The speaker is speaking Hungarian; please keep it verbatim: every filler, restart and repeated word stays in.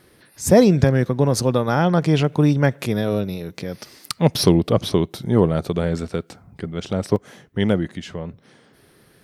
Szerintem ők a gonosz oldalon állnak, és akkor így meg kéne ölni őket. Abszolút, abszolút. Jól látod a helyzetet, kedves László. Még nevük is van.